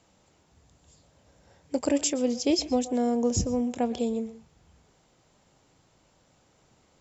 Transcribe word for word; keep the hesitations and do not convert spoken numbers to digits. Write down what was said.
ну короче вот здесь можно голосовым управлением